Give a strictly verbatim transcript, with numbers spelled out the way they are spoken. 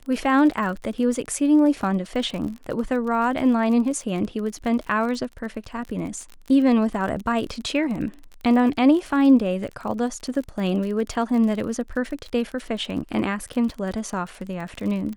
We found out that he was exceedingly fond of fishing, that with a rod and line in his hand he would spend hours of perfect happiness, even without a bite to cheer him. And on any fine day that called us to the plain we would tell him that it was a perfect day for fishing and ask him to let us off for the afternoon.